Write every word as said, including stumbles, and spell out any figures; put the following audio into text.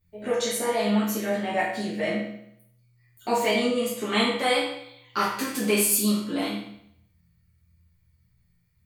procesarea emoțiilor negative, oferind instrumente atât de simple.